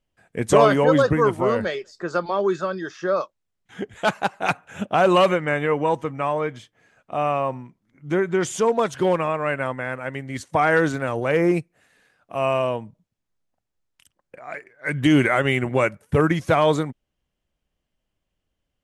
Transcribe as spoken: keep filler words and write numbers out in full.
It's Bro, all you I feel always like bring we're the fire. Roommates because I'm always on your show. I love it, man. You're a wealth of knowledge. Um, there, there's so much going on right now, man. I mean, these fires in L A. Um, I, dude, I mean, what, thirty thousand